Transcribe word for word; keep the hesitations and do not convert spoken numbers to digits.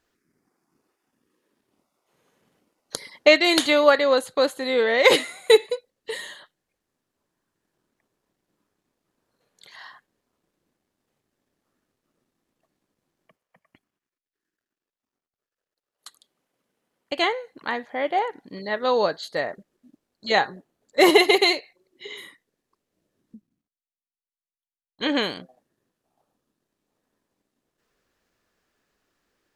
It didn't do what it was supposed to do, right? Again, I've heard it, never watched it. Yeah. hmm